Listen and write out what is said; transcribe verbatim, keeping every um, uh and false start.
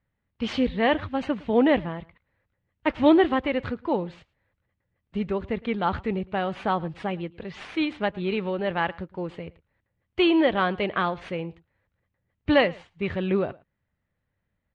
Die chirurg was 'n wonderwerk. Ek wonder wat het dit gekos. Die dogtertjie lag toe net by haarself en sy weet presies wat hierdie wonderwerk gekos het. tien rand en elf sent. Plus die geloop.